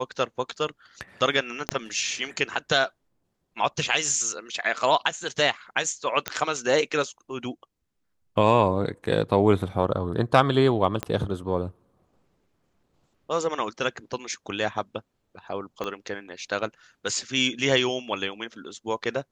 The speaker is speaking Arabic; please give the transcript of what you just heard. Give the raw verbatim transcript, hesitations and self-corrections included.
فاكتر فاكتر، لدرجه ان انت مش يمكن حتى ما عدتش عايز، مش عايز خلاص، عايز ترتاح، عايز تقعد خمس دقايق كده سك- هدوء. اه ك- طولت الحوار قوي. انت عامل ايه وعملت ايه اخر اسبوع ده؟ اه زي ما انا قلت لك، مطنش الكليه حبه، بحاول بقدر الامكان اني اشتغل، بس في ليها يوم ولا يومين في الاسبوع كده